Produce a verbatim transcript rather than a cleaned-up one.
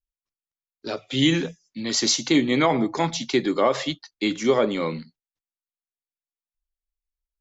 La pile nécessitait une énorme quantité de graphite et d'uranium.